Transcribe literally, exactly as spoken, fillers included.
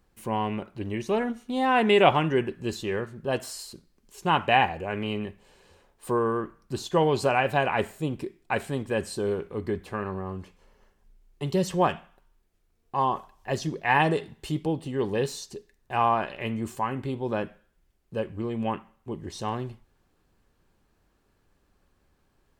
from the newsletter. Yeah, I made one hundred this year. That's it's not bad. I mean, for the struggles that I've had, I think I think that's a, a good turnaround. And guess what? Uh, as you add people to your list uh, and you find people that that really want what you're selling,